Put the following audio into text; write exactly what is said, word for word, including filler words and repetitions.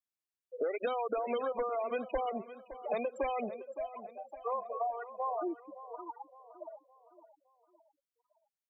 Where to go? Down the river. I'm in front. In the sun.